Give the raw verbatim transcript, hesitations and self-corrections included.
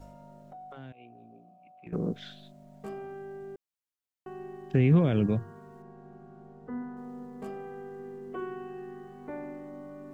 Ay, Dios. ¿Te dijo algo?